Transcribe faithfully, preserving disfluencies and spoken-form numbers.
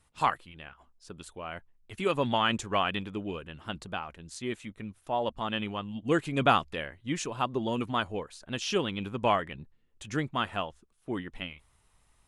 "Hark ye now," said the squire, "if you have a mind to ride into the wood and hunt about and see if you can fall upon anyone lurking about there, you shall have the loan of my horse, and a shilling into the bargain, to drink my health for your pain."